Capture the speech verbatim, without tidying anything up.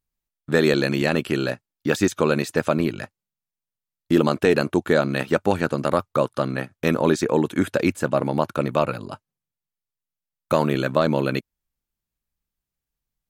veljelleni Jänikille ja siskolleni Stefanille. Ilman teidän tukeanne ja pohjatonta rakkauttanne en olisi ollut yhtä itsevarma matkani varrella. Kauniille vaimolleni